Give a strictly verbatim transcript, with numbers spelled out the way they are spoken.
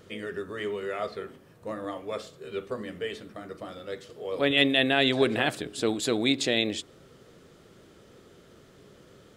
Your degree where you're out there going around west the Permian Basin trying to find the next oil. Well, and, and now you wouldn't have to. So, so we changed